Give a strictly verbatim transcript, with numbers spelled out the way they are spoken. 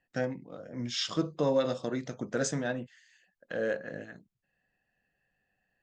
فاهم؟ مش خطة ولا خريطة، كنت راسم يعني آه، آه،